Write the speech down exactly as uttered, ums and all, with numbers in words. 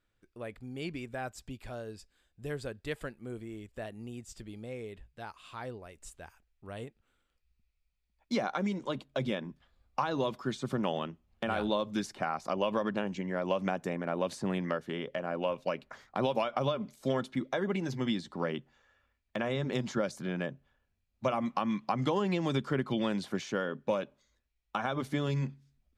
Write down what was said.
like maybe that's because there's a different movie that needs to be made that highlights that, right? Yeah, I mean, like, again, I love Christopher Nolan, and yeah. I love this cast. I love Robert Downey Junior I love Matt Damon. I love Cillian Murphy, and I love, like, I love, I love Florence Pugh. Everybody in this movie is great, and I am interested in it. But I'm, I'm, I'm going in with a critical lens for sure. But I have a feeling